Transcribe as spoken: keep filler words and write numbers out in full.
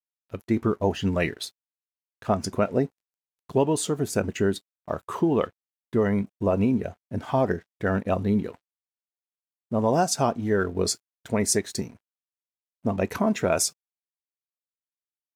of deeper ocean layers. Consequently, global surface temperatures are cooler during La Niña and hotter during El Niño. Now, the last hot year was twenty sixteen. Now, by contrast,